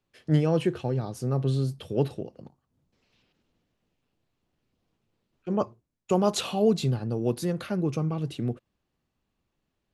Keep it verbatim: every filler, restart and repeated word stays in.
你要去考雅思，那不是妥妥的吗？专八专八超级难的，我之前看过专八的题目，